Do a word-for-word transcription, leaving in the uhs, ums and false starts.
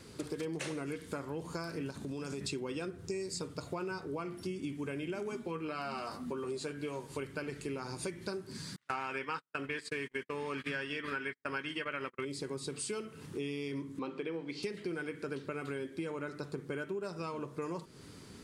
Tenemos una alerta roja en las comunas de Chiguayante, Santa Juana, Hualqui y Curanilahue por, la, por los incendios forestales que las afectan. Además, también se decretó el día de ayer una alerta amarilla para la provincia de Concepción. Eh, mantenemos vigente una alerta temprana preventiva por altas temperaturas, dados los pronósticos.